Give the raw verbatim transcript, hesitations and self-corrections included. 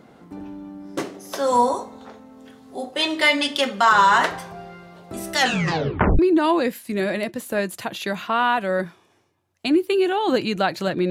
So open करने के बाद इसका let me know if, you know, an episode's touched your heart or anything at all that you'd like to let me know.